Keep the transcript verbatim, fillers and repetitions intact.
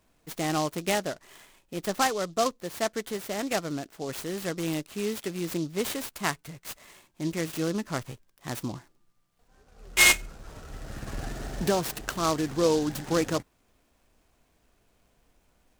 stand altogether. It's a fight where both the separatists and government forces are being accused of using vicious tactics. N P R's Julie McCarthy has more. Dust-clouded roads break up